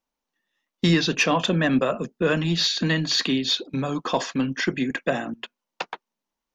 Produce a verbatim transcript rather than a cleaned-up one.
He is a charter member of Bernie Senensky's Moe Koffman tribute band.